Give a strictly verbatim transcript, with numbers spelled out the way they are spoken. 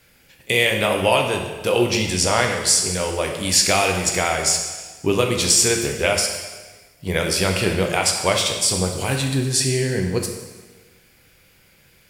And a lot of the, the O G designers, you know, like E. Scott and these guys, would let me just sit at their desk. You know, this young kid would ask questions. So I'm like, why did you do this here? And what's...